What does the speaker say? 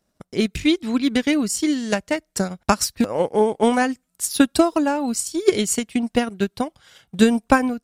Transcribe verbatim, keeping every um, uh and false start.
et puis de vous libérer aussi la tête, parce que on, on a ce tort-là aussi, et c'est une perte de temps, de ne pas noter